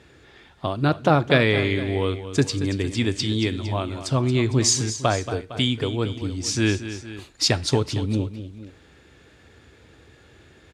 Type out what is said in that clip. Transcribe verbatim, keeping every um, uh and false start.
好，那大概我这几年累积的经验的话呢，创业会失败的第一个问题是想错题目。